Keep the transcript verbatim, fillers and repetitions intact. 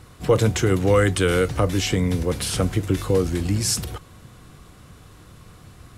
Important to avoid uh, publishing what some people call the least